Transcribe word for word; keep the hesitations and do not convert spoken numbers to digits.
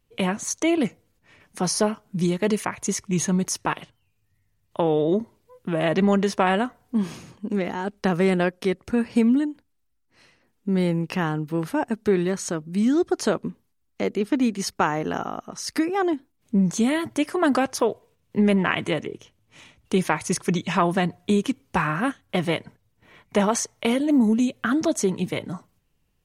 er stille, for så virker det faktisk ligesom et spejl. Og hvad er det, mon det spejler? Ja, der vil jeg nok gætte på himlen. Men Karen, hvorfor er bølger så hvide på toppen? Er det, fordi de spejler skyerne? Ja, det kunne man godt tro. Men nej, det er det ikke. Det er faktisk, fordi havvand ikke bare er vand. Der er også alle mulige andre ting i vandet.